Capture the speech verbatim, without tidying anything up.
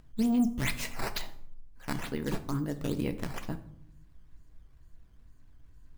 Mean breakfast, harshly responded Lady Augusta.